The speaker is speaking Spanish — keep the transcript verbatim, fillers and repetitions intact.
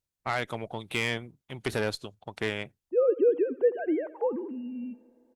A ver, como con quién empezarías tú, con qué. Yo, yo, yo empezaría con